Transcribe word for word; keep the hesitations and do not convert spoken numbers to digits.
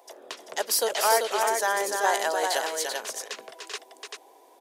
Episode art is designed by L A Johnson.